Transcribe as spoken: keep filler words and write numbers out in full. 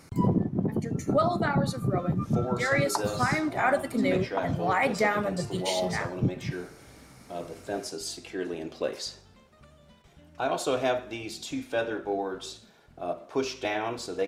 After twelve hours of rowing, Darius climbed out of the canoe sure and lied down on the beach the to nap. I want to make sure uh, the fence is securely in place. I also have these two feather boards uh, pushed down so they